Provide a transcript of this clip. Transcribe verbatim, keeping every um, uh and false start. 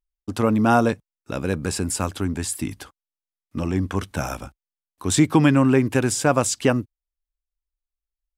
L'altro animale l'avrebbe senz'altro investito. Non le importava, così come non le interessava schiantare